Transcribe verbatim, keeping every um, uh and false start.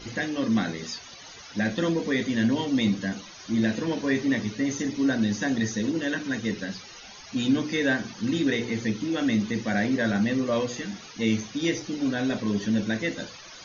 están normales. La trombopoietina no aumenta y la trombopoietina que esté circulando en sangre se une a las plaquetas y no queda libre efectivamente para ir a la médula ósea y estimular la producción de plaquetas.